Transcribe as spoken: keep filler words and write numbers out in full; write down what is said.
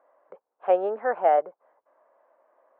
hanging her head.